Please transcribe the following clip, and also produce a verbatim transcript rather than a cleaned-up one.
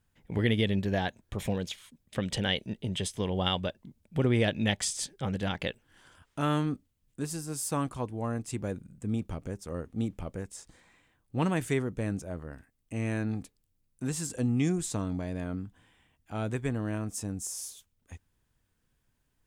We're going to get into that performance f- from tonight in, in just a little while, but what do we got next on the docket? Um, this is a song called Warranty by the Meat Puppets, or Meat Puppets, one of my favorite bands ever. And this is a new song by them. Uh, they've been around since